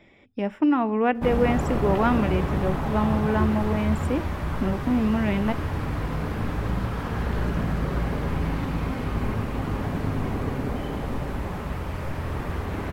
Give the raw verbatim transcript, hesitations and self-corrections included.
Yafuna obulwadde bw'ensigo obwamuleetera okuva mu bulamu bw'ensi mu lukumi mu lwenda